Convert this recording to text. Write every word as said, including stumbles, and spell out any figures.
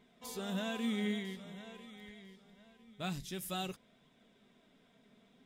سحری بهچه فرق